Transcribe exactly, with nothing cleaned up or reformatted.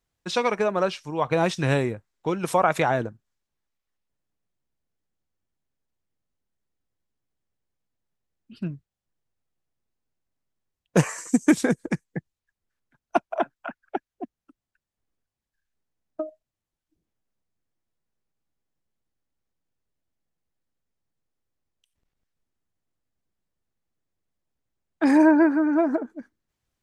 الشجره كده ملهاش فروع، كده ملهاش نهايه، كل فرع فيه عالم.